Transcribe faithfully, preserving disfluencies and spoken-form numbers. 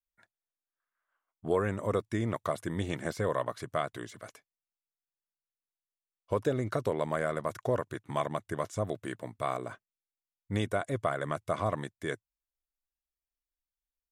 Warren odotti innokkaasti, mihin he seuraavaksi päätyisivät. Hotellin katolla majailevat korpit marmattivat savupiipun päällä. Niitä epäilemättä harmitti, että